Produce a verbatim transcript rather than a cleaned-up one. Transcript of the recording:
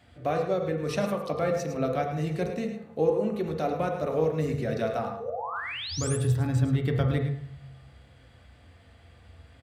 बाजवा बिलमुशाफफ कबाइल से मुलाकात नहीं करते और उनके मुतालबात पर गौर नहीं किया जाता। बलूचिस्तान असम्बली के पब्लिक